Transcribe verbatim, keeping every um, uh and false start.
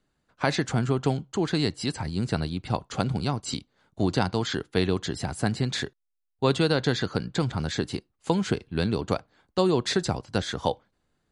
还是传说中注射液集采影响的一票传统药企，股价都是飞流直下三千尺。我觉得这是很正常的事情，风水轮流转，都有吃饺子的时候。